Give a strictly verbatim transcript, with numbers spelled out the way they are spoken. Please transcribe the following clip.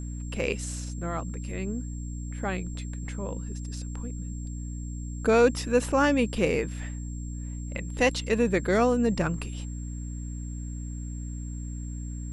Case, snarled the king, trying to control his disappointment. Go to the slimy cave, and fetch either the girl and the donkey.